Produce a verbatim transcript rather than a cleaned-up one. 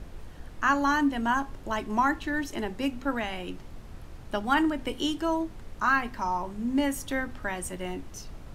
I lined them up like marchers in a big parade. The one with the eagle I call Mister President.